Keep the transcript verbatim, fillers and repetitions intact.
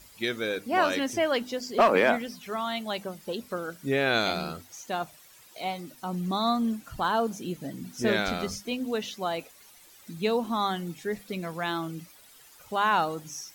give it. Yeah, like... I was gonna say like just oh, yeah. you're just drawing like a vapor. Yeah. And stuff, and among clouds even. So yeah. to distinguish like Johann drifting around clouds